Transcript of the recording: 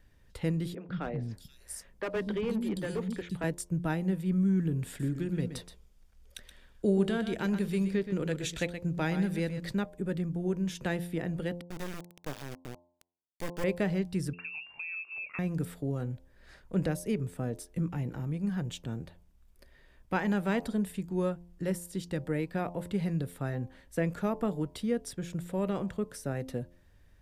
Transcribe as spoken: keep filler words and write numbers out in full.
ständig im Kreis. Dabei drehen die in der Luft gespreizten Beine wie Mühlenflügel mit. Oder die angewinkelten oder gestreckten Beine werden knapp über dem Boden steif wie ein Brett. Der Breaker hält diese eingefroren und das ebenfalls im einarmigen Handstand. Bei einer weiteren Figur lässt sich der Breaker auf die Hände fallen. Sein Körper rotiert zwischen Vorder- und Rückseite.